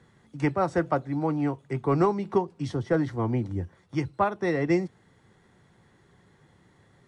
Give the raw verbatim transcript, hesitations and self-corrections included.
y que pasa a ser patrimonio económico y social de su familia, y es parte de la herencia